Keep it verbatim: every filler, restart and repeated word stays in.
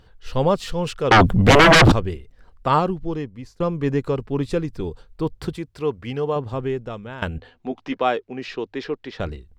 সমাজ সংস্কারক বিনোবা ভাবে তাঁর উপরে বিশ্রাম বেদেকর পরিচালিত তথ্যচিত্র বিনোবা ভাবে, দ্য ম্যান মুক্তি পায় উনিশশো তেষট্টি সালে।